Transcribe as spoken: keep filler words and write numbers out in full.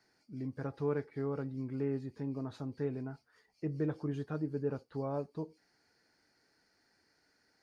L'imperatore che ora gli inglesi tengono a Sant'Elena ebbe la curiosità di vedere attuato